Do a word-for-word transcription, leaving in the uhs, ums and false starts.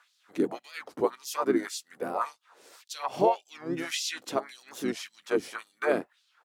모바일 쿠폰 쏴드리겠습니다. 자, 허은주씨, 장영수씨 문자 주셨는데